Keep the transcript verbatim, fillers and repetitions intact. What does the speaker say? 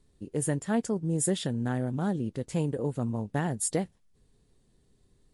is entitled Musician Naira Marley detained over Mohbad's death.